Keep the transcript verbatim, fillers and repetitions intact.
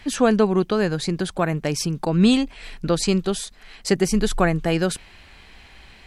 un sueldo bruto de doscientos cuarenta y cinco mil setecientos cuarenta y dos